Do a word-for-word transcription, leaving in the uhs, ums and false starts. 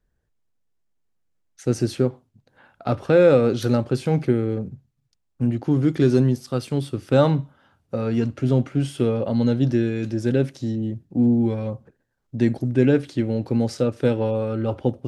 Ça, c'est sûr. Après, euh, j'ai l'impression que, du coup, vu que les administrations se ferment, euh, il y a de plus en plus, euh, à mon avis, des, des élèves qui, ou euh, des groupes d'élèves qui vont commencer à faire euh, leur propre